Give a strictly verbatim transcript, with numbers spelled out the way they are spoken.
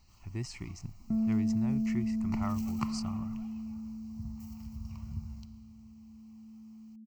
For this reason, there is no truth comparable to sorrow.